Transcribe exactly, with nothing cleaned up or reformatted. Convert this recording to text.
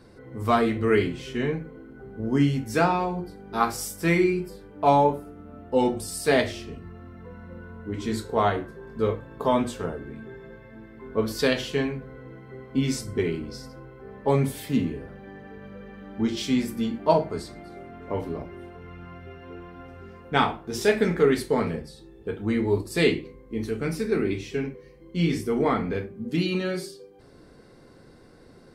vibration without a state of obsession, which is quite the contrary. Obsession is based on fear, which is the opposite of love. Now, the second correspondence that we will take into consideration is the one that Venus